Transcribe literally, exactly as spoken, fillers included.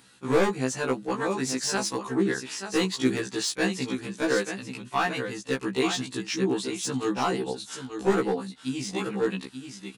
The rogue has had a wonderfully successful career, thanks to his dispensing with Confederates and confining his depredations to jewels and similar valuables, portable and easy to convert into